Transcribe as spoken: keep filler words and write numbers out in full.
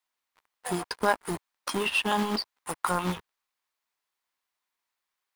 yitwa Editions Bakame